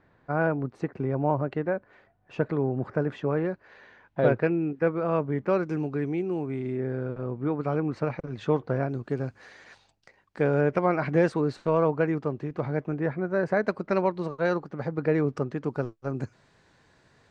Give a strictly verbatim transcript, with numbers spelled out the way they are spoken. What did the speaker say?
معاه موتوسيكل ياماها كده، شكله مختلف شوية. حلو. فكان ده بي- اه بيطارد المجرمين وبي... آه، وبيقبض عليهم لصالح الشرطة يعني وكده. ك- طبعا أحداث وإثارة وجري وتنطيط وحاجات من دي. احنا ده ساعتها كنت أنا برضو صغير وكنت بحب الجري والتنطيط والكلام ده.